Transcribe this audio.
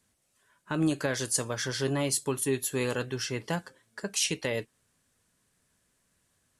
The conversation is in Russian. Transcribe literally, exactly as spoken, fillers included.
А мне кажется, ваша жена использует свое радушие так, как считает.